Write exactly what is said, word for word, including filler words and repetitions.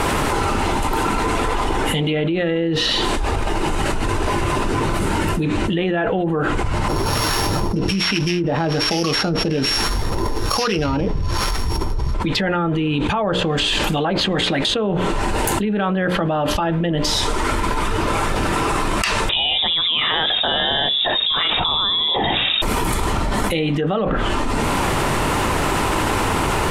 And the idea is we lay that over the P C B that has a photosensitive coating on it. We turn on the power source, the light source like so, leave it on there for about five minutes. A developer